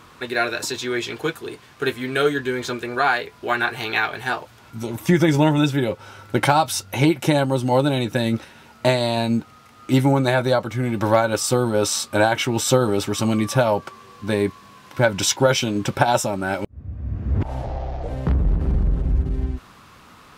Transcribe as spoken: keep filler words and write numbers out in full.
to get out of that situation quickly. But if you know you're doing something right, why not hang out and help? A few things to learn from this video. The cops hate cameras more than anything, and even when they have the opportunity to provide a service, an actual service where someone needs help, they have discretion to pass on that.